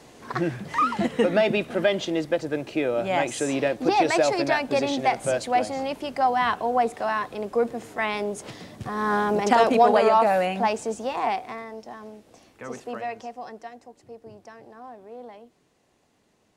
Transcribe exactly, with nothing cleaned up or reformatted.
But maybe prevention is better than cure. Yes. Make sure that you don't put yeah, yourself in that position in the first place. Yeah, make sure you don't get into that situation. And if you go out, always go out in a group of friends um, and don't wander where you're off going. places. Yeah, and um, just be friends. very careful and don't talk to people you don't know, really.